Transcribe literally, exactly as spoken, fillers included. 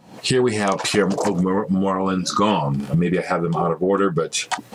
Here we have Pierre Morland's Gone. Maybe I have them out of order, but